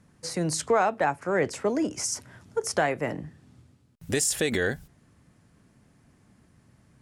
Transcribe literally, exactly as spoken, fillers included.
soon scrubbed after its release. Let's dive in. This figure